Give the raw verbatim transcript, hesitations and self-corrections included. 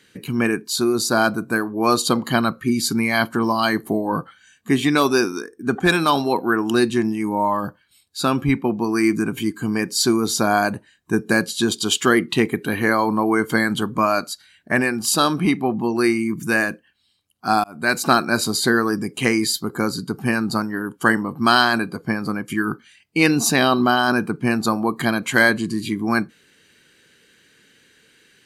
committed suicide, that there was some kind of peace in the afterlife, or because, you know, the, depending on what religion you are, some people believe that if you commit suicide, that that's just a straight ticket to hell, no ifs, ands, or buts. And then some people believe that uh, that's not necessarily the case, because it depends on your frame of mind. It depends on if you're in sound mind. It depends on what kind of tragedies you went